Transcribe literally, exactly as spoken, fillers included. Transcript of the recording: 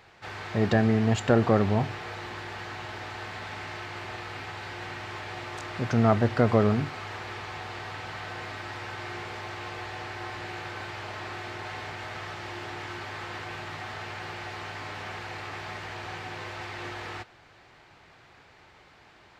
এটা আমি ইনস্টল করব, একটু অপেক্ষা করুন।